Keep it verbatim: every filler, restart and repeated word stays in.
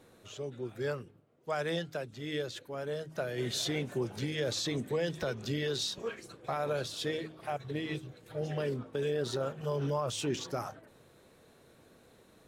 Sou governo, quarenta dias, quarenta e cinco dias, cinquenta dias para se abrir uma empresa no nosso estado.